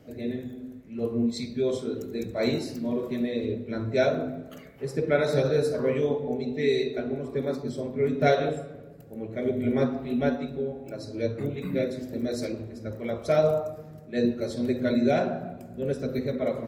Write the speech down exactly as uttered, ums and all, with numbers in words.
que tienen los municipios del país, no lo tiene planteado. Este Plan Nacional de Desarrollo omite algunos temas que son prioritarios, como el cambio climático, la seguridad pública, el sistema de salud que está colapsado, la educación de calidad, de una estrategia para